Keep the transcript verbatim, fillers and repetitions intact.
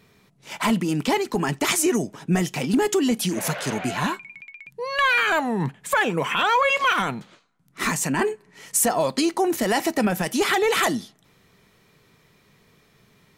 هل بإمكانكم أن تحذروا ما الكلمة التي أفكر بها؟ نعم، فلنحاول معا. حسناً، سأعطيكم ثلاثة مفاتيح للحل.